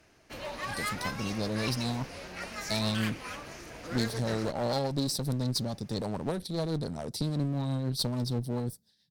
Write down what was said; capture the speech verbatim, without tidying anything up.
different company that it is now. And we've heard all these different things about that they don't want to work together, they're not a team anymore, so on and so forth.